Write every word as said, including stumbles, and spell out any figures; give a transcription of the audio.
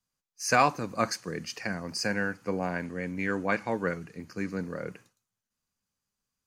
South of Uxbridge town centre the line ran near Whitehall Road and Cleveland Road.